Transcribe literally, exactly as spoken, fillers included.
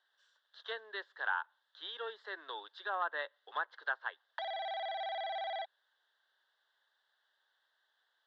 危険ですから黄色い線の内側でお待ちください。